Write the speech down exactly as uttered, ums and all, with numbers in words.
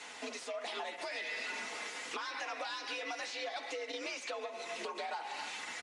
soo dhaxmaray ficil maantana go'aankii madashii xogteedii miiska uga dulgaaraan